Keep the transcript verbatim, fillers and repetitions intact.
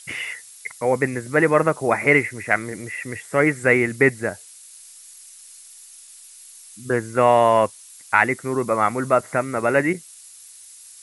هو بالنسبه لي برضك هو حرش، مش عم مش مش سايز زي البيتزا. بالظبط. عليك نور، يبقى معمول بقى بسمنه بلدي.